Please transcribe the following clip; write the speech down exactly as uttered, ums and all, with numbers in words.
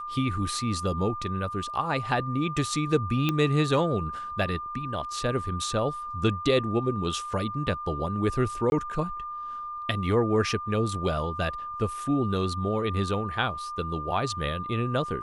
He who sees the mote in another's eye had need to see the beam in his own, that it be not said of himself, the dead woman was frightened at the one with her throat cut. And your worship knows well that the fool knows more in his own house than the wise man in another's.